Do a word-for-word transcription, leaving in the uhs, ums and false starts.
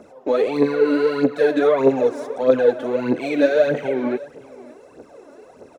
وإن تدع مثقلة إلى حمل